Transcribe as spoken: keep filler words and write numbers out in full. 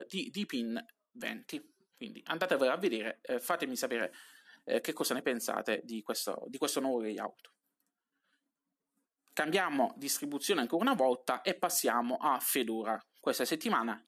di, di pin venti. Quindi andatevela a vedere, eh, fatemi sapere eh, che cosa ne pensate di questo, di questo nuovo layout. Cambiamo distribuzione ancora una volta e passiamo a Fedora. Questa settimana